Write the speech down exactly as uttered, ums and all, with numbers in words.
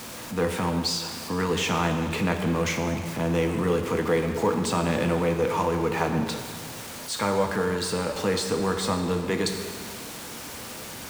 Their films really shine and connect emotionally, and they really put a great importance on it in a way that Hollywood hadn't. Skywalker is a place that works on the biggest